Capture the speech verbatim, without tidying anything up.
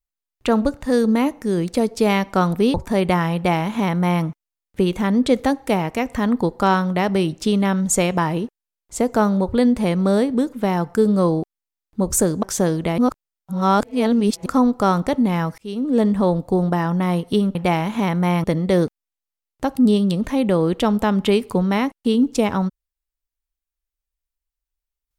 Trong bức thư Mark gửi cho cha còn viết một thời đại đã hạ màn. Vị thánh trên tất cả các thánh của con đã bị chia năm xẻ bảy. Sẽ còn một linh thể mới bước vào cư ngụ. Một sự bất sự đã ngót ngó không còn cách nào khiến linh hồn cuồng bạo này yên đã hạ màn tỉnh được. Tất nhiên những thay đổi trong tâm trí của Mark khiến cha ông